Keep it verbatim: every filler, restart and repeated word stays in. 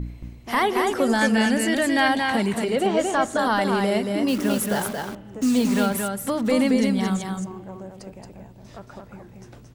Her gün kullandığınız ürünler kaliteli ve hesaplı haliyle Migros'ta. Migros, bu benim dünyam.